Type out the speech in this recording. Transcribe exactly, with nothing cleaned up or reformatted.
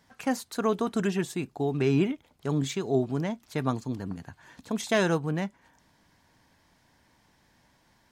팟캐스트로도 들으실 수 있고 매일 영 시 오 분에 재방송됩니다. 청취자 여러분의